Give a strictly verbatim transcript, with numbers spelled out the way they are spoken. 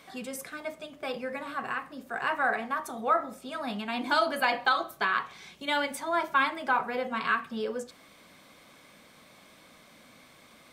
You just kind of think that you're gonna have acne forever, and that's a horrible feeling. And I know, because I felt that. You know, until I finally got rid of my acne, it was